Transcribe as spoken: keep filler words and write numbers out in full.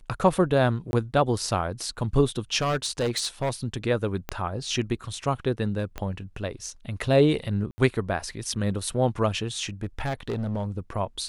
A cofferdam with double sides, composed of charred stakes fastened together with ties, should be constructed in the appointed place, and clay and wicker baskets made of swamp rushes should be packed in among the props.